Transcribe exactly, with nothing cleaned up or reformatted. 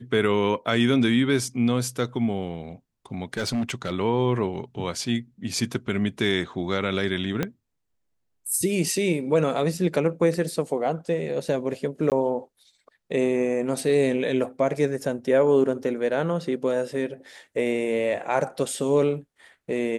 pero ahí donde vives no está como, como que hace mucho calor o, o así, y sí te permite jugar al aire libre. Sí, sí, bueno, a veces el calor puede ser sofocante, o sea, por ejemplo, eh, no sé, en, en los parques de Santiago durante el verano sí puede hacer eh, harto sol, eh,